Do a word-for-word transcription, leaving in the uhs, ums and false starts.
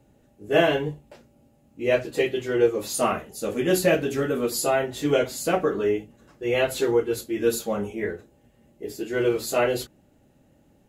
then you have to take the derivative of sine. So if we just had the derivative of sine two x separately, the answer would just be this one here. It's the derivative of sine is